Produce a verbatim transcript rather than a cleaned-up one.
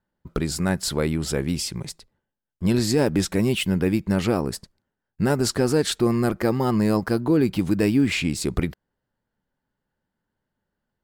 Признать свою зависимость. Нельзя бесконечно давить на жалость. Надо сказать, что наркоманы и алкоголики, выдающиеся пред...